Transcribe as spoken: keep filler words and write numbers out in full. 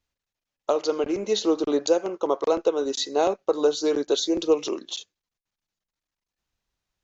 Els amerindis l'utilitzaven com a planta medicinal per les irritacions dels ulls.